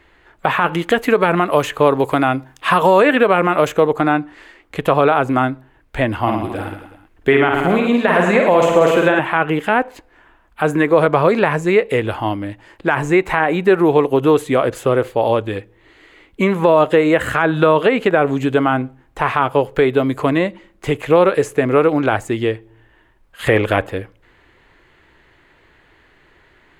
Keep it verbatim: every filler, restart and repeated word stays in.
و حقیقتی رو بر من آشکار بکنن، حقایقی رو بر من آشکار بکنن که تا حالا از من پنهان بودن. به مفهوم این لحظه آشکار شدن حقیقت از نگاه بهایی لحظه الهامه، لحظه تایید روح القدس یا ابصار فؤاده. این واقعه خلاقه‌ای که در وجود من تحقق پیدا میکنه تکرار و استمرار اون لحظه خلقته.